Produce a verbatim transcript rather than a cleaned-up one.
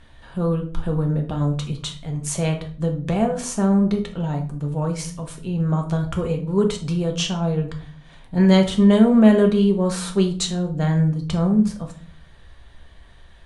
whole poem about it, and said the bell sounded like the voice of a mother to a good dear child, and that no melody was sweeter than the tones of